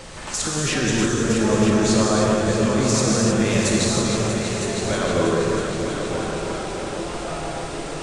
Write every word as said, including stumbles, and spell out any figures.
Skirmishers were printed on either side, and there'll be some advances coming.